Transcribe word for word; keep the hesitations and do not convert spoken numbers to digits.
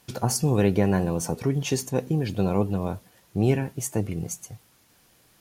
основы регионального сотрудничества и международного мира и стабильности.